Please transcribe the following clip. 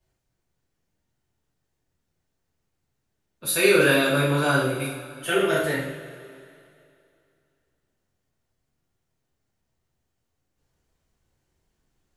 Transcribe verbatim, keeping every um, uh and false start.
तो सही हो जाएगा भाई, मजा आ जाएगी। चलो करते हैं।